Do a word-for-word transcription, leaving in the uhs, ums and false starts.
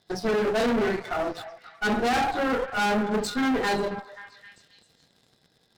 started at veterinary college. Um, after um, return as a